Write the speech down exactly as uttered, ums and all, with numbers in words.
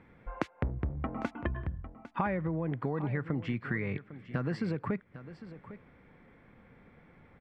Hi everyone, Gordon here from G Create. Now this is a quick